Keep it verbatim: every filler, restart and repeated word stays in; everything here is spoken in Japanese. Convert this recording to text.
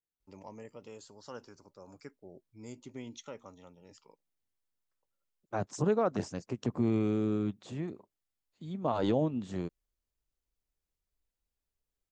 でもアメリカで過ごされてるってことはもう結構ネイティブに近い感じなんじゃないですか。あ、それがですね、結局、じゅう今よんじゅう